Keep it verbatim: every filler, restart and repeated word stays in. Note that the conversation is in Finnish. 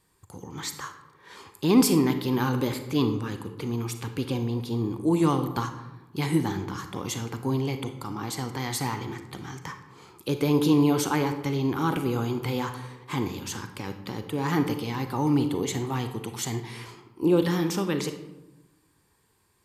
kulmasta. Ensinnäkin Albertine vaikutti minusta pikemminkin ujolta ja hyvän tahtoiselta kuin letukkamaiselta ja säälimättömältä. Etenkin jos ajattelin arviointeja, hän ei osaa käyttäytyä, hän tekee aika omituisen vaikutuksen, joita hän sovelsi